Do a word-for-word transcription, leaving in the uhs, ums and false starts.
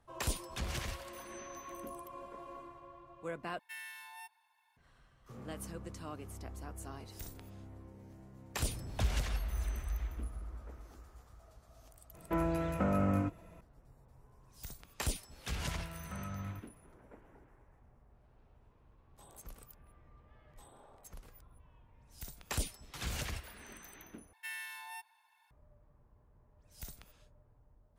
We're about... Let's hope the target steps outside.